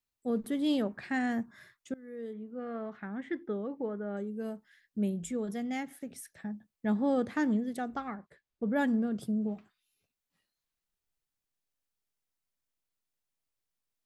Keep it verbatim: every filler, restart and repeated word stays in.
我最近有看，就是一个好像是德国的一个美剧，我在 Netflix 看的，然后它的名字叫《Dark》，我不知道你有没有听过。